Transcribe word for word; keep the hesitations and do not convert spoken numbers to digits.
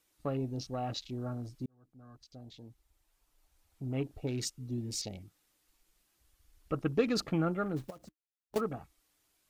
play this last year on his deal with no extension. Make pace to do the same. But the biggest conundrum is what to do with quarterback.